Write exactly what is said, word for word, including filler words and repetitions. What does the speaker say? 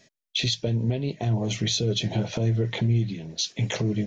She spent many hours researching her favorite comedians, including